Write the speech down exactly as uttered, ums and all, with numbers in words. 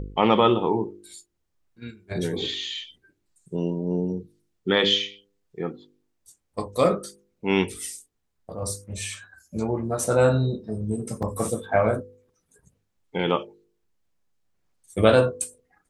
انا بقى اللي هقول. مم، ماشي قول. ماشي. مم، ماشي يلا. فكرت. مم. خلاص مش نقول مثلا إن أنت فكرت في حيوان. إيه لا. في بلد.